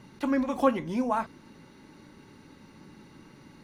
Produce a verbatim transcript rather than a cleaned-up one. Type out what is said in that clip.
ทำไมมึงเป็นคนอย่างนี้วะ